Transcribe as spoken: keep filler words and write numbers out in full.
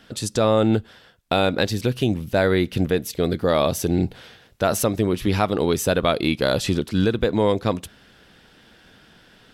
which is done, um, and she's looking very convincing on the grass, and that's something which we haven't always said about Iga. She looked a little bit more uncomfortable